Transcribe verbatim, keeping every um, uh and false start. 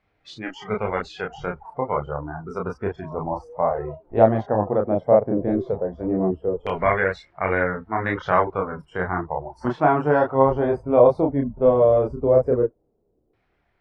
nie przygotować się przed powodzią, jakby zabezpieczyć domostwa. I ja mieszkam akurat na czwartym piętrze, także nie mam się o co obawiać, ale mam większe auto, więc przyjechałem pomóc. Myślałem, że jako, że jest tyle osób i to sytuacja